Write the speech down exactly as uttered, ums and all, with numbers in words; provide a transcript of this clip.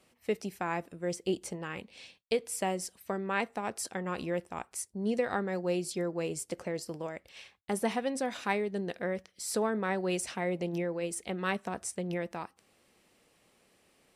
fifty-five, verse eight to nine. It says, "For my thoughts are not your thoughts, neither are my ways your ways, declares the Lord. As the heavens are higher than the earth, so are my ways higher than your ways, and my thoughts than your thoughts."